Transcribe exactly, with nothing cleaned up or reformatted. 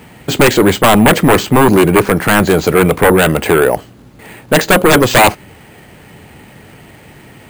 This makes it respond much more smoothly to different transients that are in the program material. Next up, we have the software.